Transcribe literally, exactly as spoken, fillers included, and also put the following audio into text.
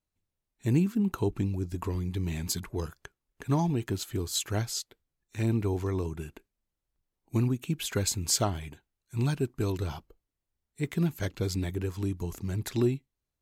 And even coping with the growing demands at work can all make us feel stressed and overloaded. When we keep stress inside and let it build up, it can affect us negatively both mentally